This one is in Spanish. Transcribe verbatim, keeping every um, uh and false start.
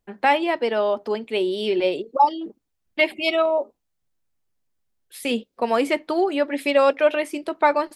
pantalla, pero estuvo increíble. Igual prefiero, sí, como dices tú, yo prefiero otros recintos para